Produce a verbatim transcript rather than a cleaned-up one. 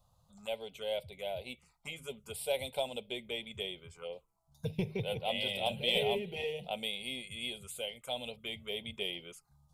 never draft a guy. He he's the, the second coming of Big Baby Davis, yo. That, I'm just I'm being I'm, I mean he he is the second coming of Big Baby Davis.